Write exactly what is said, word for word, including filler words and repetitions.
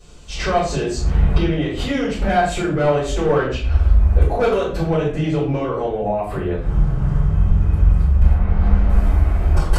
trusses, giving you huge pass-through belly storage, equivalent to what a diesel motorhome will offer you.